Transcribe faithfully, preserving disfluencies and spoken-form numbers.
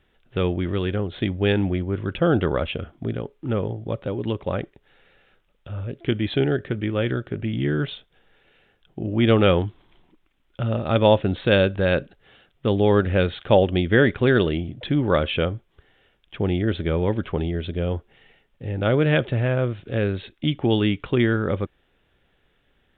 though we really don't see when we would return to Russia. We don't know what that would look like. Uh, it could be sooner, it could be later, it could be years. We don't know. Uh, I've often said that the Lord has called me very clearly to Russia twenty years ago, over twenty years ago, and I would have to have as equally clear of a